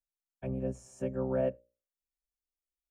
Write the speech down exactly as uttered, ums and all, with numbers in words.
I need a cigarette.